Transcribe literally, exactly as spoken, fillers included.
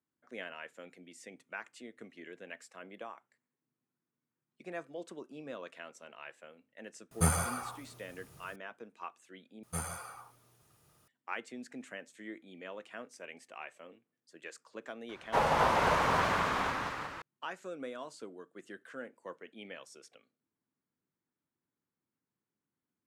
on iPhone can be synced back to your computer the next time you dock. You can have multiple email accounts on iPhone, and it supports industry standard I M A P and P O P three email. iTunes can transfer your email account settings to iPhone, so just click on the account. iPhone may also work with your current corporate email system.